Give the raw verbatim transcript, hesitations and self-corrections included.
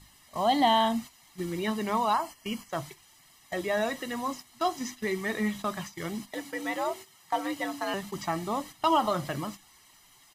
Hola. Bienvenidos de nuevo a Fit Topic. El día de hoy tenemos dos disclaimers en esta ocasión. El primero, tal vez ya lo estarán escuchando, estamos las dos enfermas.